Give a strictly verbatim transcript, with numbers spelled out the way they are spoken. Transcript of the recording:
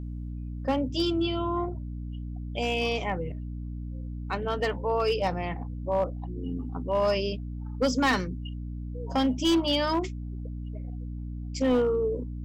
Continue. Eh, a ver. Another boy. A ver. Boy, a boy. Guzmán. Continue to